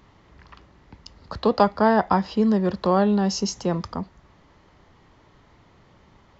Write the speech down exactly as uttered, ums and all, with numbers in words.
кто такая афина виртуальная ассистентка